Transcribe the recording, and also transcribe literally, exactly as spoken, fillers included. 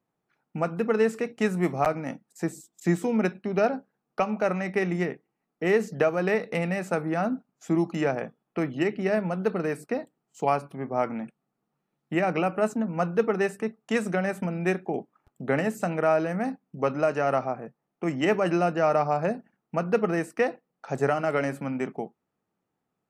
मध्य प्रदेश के किस विभाग ने शिशु मृत्यु दर कम करने के लिए S double A N S अभियान शुरू किया है? तो ये किया है मध्य प्रदेश के स्वास्थ्य विभाग ने। यह अगला प्रश्न, मध्य प्रदेश के किस गणेश मंदिर को गणेश संग्रहालय में बदला जा रहा है? तो ये बदला जा रहा है मध्य प्रदेश के खजराना गणेश मंदिर को।